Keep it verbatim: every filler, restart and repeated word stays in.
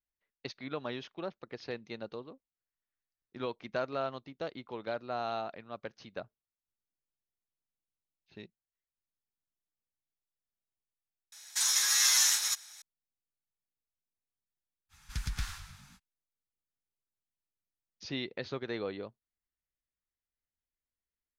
Escribirlo en mayúsculas para que se entienda todo. Y luego quitar la notita y colgarla en una perchita. Sí. Sí, es lo que te digo yo.